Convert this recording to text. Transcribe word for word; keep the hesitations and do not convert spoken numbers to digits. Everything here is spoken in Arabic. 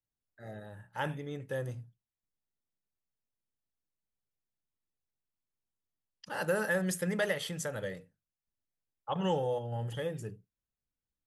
آه عندي مين تاني؟ آه ده انا مستنيه بقالي عشرين سنه باين. عمره مش هينزل.